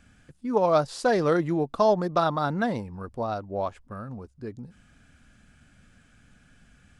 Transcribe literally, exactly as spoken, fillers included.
"If you are a sailor, you will call me by my name," replied Washburn with dignity.